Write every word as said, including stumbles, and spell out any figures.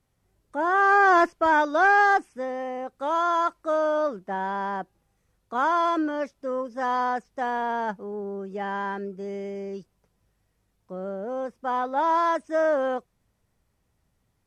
Қас баласы қақылдап, қамыш тұзаста уям дейді. Қыз баласы